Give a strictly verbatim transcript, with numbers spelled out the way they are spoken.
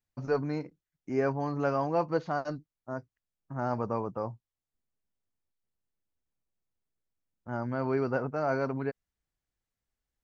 से अपनी ईयरफोन्स लगाऊंगा फिर शांत। हाँ। हाँ, बताओ बताओ। हाँ, मैं वही बता रहा था, अगर मुझे